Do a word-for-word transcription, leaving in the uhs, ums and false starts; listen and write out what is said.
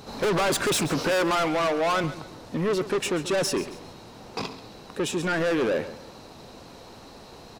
Hey everybody, it's Chris from Prepare Mind one oh one, and here's a picture of Jessie, because she's not here today.